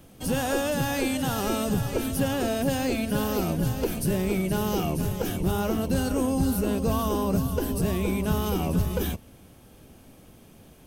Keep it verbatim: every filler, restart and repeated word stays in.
زينب زينب زينب مرد روزگار زينب